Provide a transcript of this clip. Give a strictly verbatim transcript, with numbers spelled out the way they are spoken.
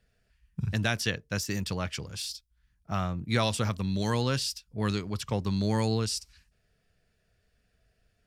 And that's it. That's the intellectualist. Um, you also have the moralist, or the, what's called the moralist